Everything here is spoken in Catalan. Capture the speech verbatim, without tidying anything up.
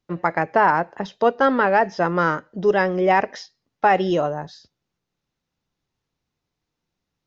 Empaquetat, es pot emmagatzemar durant llargs períodes.